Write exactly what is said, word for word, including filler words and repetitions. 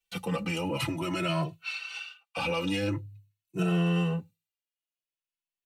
jako nabijou a fungujeme dál. A hlavně uh,